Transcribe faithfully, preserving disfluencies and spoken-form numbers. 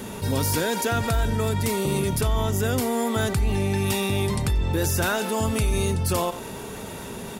واسه تولدی تازه اومدیم به صد امید تا